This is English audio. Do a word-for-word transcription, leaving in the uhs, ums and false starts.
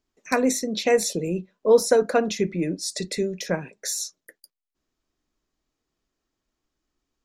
Alison Chesley also contributes to two tracks.